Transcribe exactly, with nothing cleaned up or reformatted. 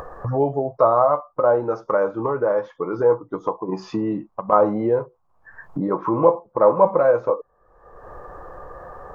vou voltar para ir nas praias do Nordeste, por exemplo, que eu só conheci a Bahia, e eu fui uma, para uma praia só.